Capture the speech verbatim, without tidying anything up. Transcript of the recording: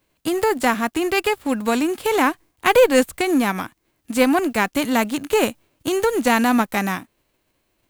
ᱤᱧ ᱫᱚ ᱡᱟᱦᱟᱸᱛᱤᱱ ᱨᱮᱜᱮ ᱯᱷᱩᱴᱵᱚᱞᱤᱧ ᱠᱷᱮᱞᱟ ᱟᱹᱰᱤ ᱨᱟᱹᱥᱠᱟᱹᱧ ᱧᱟᱢᱟ, ᱡᱮᱢᱚᱱ ᱜᱟᱛᱮᱜ ᱞᱟᱹᱜᱤᱫ ᱜᱮ ᱤᱧ ᱫᱩᱧ ᱡᱟᱱᱟᱢ ᱟᱠᱟᱱᱟ ᱾